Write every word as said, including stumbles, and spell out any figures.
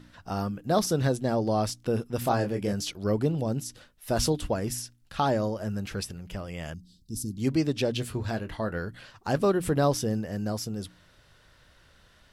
Um, Nelson has now lost the, the five against Rogan once, Fessel twice, Kyle, and then Tristan and Kellyanne. They said, you be the judge of who had it harder. I voted for Nelson, and Nelson is...